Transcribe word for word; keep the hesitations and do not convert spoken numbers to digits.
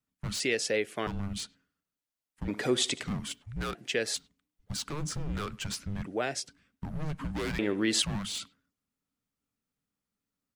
C S A farmers from coast to coast, not just Wisconsin, not just the Midwest, but really providing a resource